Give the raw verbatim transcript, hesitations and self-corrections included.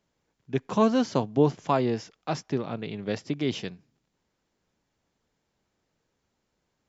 The causes of both fires are still under investigation.